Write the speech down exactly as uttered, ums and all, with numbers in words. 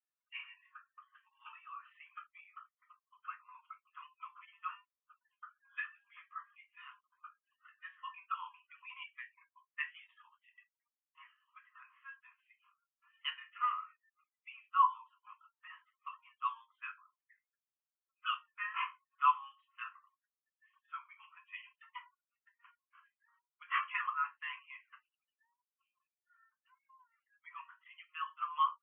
Camelot thing here. We're gonna continue building them up.